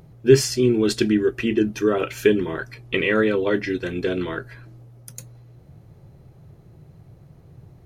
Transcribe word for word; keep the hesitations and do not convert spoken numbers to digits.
This scene was to be repeated throughout Finnmark, an area larger than Denmark.